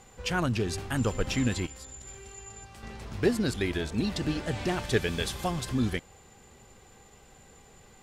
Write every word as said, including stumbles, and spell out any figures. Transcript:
challenges and opportunities. Business leaders need to be adaptive in this fast-moving